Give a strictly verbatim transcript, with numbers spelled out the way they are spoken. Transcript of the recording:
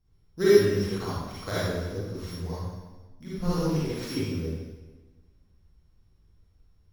Really, Mister Cox, Craddock said with some warmth, you puzzle me exceedingly.